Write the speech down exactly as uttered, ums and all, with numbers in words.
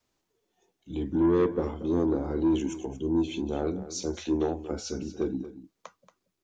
Les Bleuets parviennent à aller jusqu'en demi-finale, s'inclinant face à l'Italie.